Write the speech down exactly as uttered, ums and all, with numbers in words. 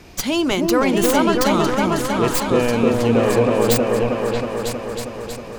During the summertime. It's been, you know, one of our